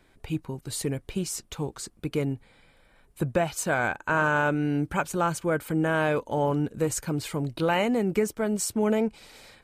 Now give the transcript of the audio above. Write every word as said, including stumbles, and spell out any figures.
people, the sooner peace talks begin, the better. Um, perhaps the last word for now on this comes from Glenn in Gisborne this morning.